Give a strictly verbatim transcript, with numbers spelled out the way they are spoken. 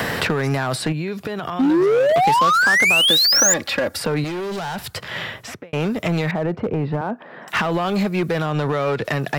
touring now. So you've been on the road. Okay, so let's talk about this current trip. So you left Spain and you're headed to Asia. How long have you been on the road? And I